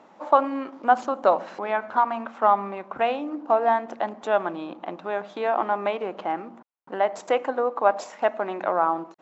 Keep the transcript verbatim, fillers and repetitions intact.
Von Masutov. We are coming from Ukraine, Poland and Germany, and we are here on a media camp. Let's take a look what's happening around.